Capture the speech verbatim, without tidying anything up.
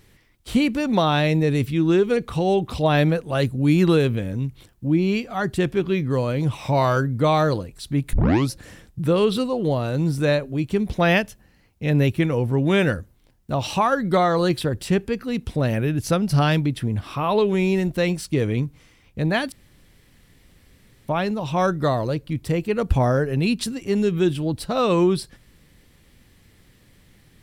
Keep in mind that if you live in a cold climate like we live in, we are typically growing hard garlics because those are the ones that we can plant and they can overwinter. Now, hard garlics are typically planted sometime between Halloween and Thanksgiving, and that's find the hard garlic, you take it apart, and each of the individual toes